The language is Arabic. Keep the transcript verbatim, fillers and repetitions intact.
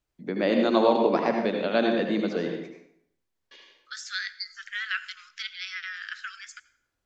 بما ان انا برضه بحب الاغاني القديمه زيك. بص، انا اللي فاكراها لعبد المطلب اللي هي اخر اغنيه اسمها